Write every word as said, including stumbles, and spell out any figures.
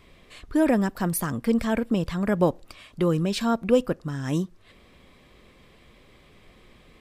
เพื่อระงับคำสั่งขึ้นค่ารถเมล์ทั้งระบบโดยไม่ชอบด้วยกฎหมาย